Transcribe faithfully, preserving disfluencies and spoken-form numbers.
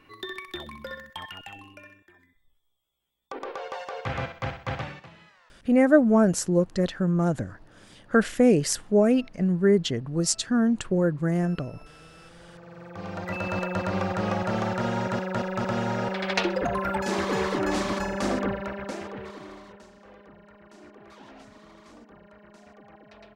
He never once looked at her mother. Her face, white and rigid, was turned toward Randall.